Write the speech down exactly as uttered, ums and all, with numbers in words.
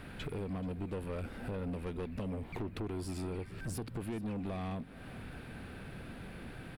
Mamy budowę nowego domu kultury z, z odpowiednią dla